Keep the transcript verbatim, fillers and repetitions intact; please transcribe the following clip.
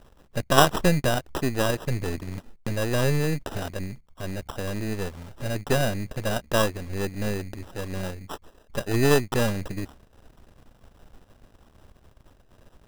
The doctrine got to Garden duties, and the lonely cabin on the Columbia River, and again to that garden he had made before marriage, that he had gone to be